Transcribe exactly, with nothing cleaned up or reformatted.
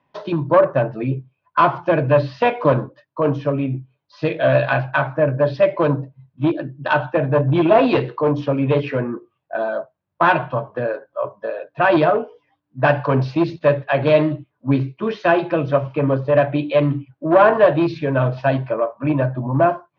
importantly, after the second consolid uh, after the second the, after the delayed consolidation uh, part of the of the trial, that consisted again with two cycles of chemotherapy and one additional cycle of blinatumomab,